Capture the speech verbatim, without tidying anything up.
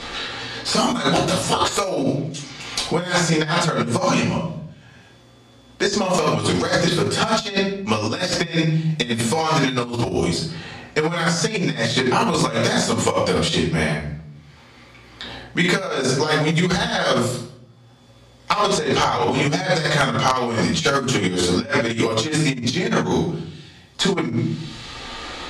So I'm like, what the fuck? So when I seen that, I turned the volume up. This motherfucker was arrested for touching, molesting, and fondling those boys. And when I seen that shit, I was like, that's some fucked up shit, man. Because, like, when you have, I would say power, when you have that kind of power in the church or your celebrity or just in general, to